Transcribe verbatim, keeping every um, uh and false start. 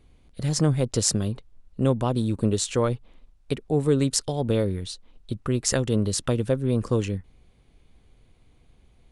It has no head to smite, no body you can destroy. It overleaps all barriers. It breaks out in despite of every enclosure.